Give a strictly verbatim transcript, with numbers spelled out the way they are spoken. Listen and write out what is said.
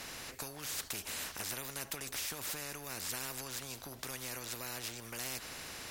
kousky a zrovna tolik šoférů a závozníků pro ně rozváží mléko.